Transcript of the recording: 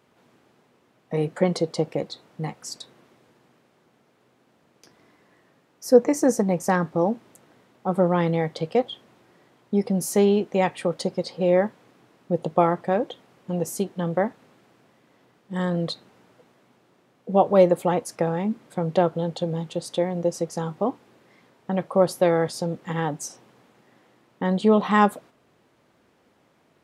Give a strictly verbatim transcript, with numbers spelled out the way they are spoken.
a printed ticket next. So this is an example of a Ryanair ticket. You can see the actual ticket here with the barcode and the seat number and what way the flight's going from Dublin to Manchester in this example. And of course there are some ads. And you'll have